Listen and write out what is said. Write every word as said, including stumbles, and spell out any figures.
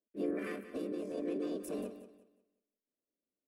You have been eliminated.